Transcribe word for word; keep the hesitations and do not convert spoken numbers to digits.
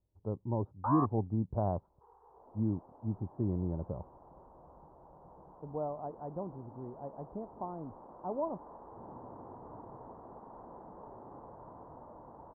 the most beautiful deep pass you you could see in the N F L. Well, I, I don't disagree. I, I can't find. I want to.